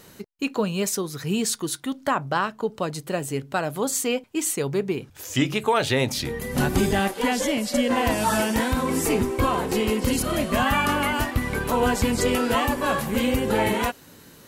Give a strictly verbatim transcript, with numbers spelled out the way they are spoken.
e conheça os riscos que o tabaco pode trazer para você e seu bebê. Fique com a gente. A vida que a gente leva não se pode descuidar, ou a gente leva a vida...